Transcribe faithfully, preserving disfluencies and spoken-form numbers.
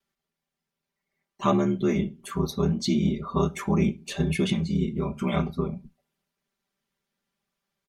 它们对储存记忆和处理陈述性记忆有重要的作用。